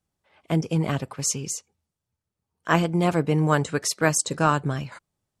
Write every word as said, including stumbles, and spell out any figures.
and inadequacies. I had never been one to express to God my